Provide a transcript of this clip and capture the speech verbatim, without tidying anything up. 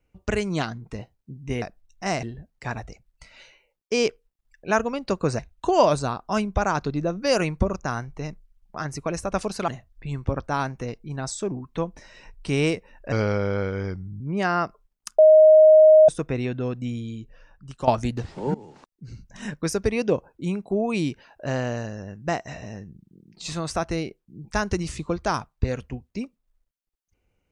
pregnante è il karate. E l'argomento cos'è? Cosa ho imparato di davvero importante, anzi qual è stata forse la più importante in assoluto che eh, mi ha questo periodo di, di Covid. Oh. Questo periodo in cui eh, beh, eh, ci sono state tante difficoltà per tutti,